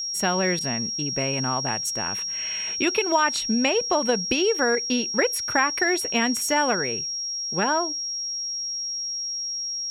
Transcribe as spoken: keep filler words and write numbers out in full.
sellers and eBay and all that stuff. You can watch Maple the beaver eat Ritz crackers and celery. Well,